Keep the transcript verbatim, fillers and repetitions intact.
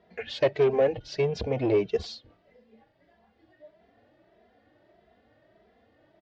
settlement since Middle Ages.